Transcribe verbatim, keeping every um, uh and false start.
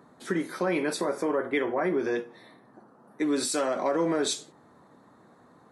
pretty clean. That's why I thought I'd get away with it. It was, uh, I'd almost